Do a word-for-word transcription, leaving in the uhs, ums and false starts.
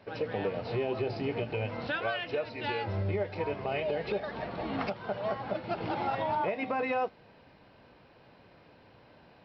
Tickle dance. Yeah, Jesse, you can do it. Well, Jesse's in. You're a kid in mind, aren't you? Anybody else?